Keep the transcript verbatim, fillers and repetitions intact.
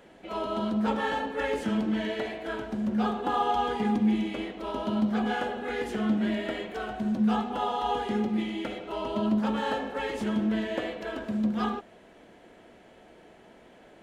Come and praise your Maker. Come all you people. Come and praise your Maker. Come all you people. Come and praise your Maker.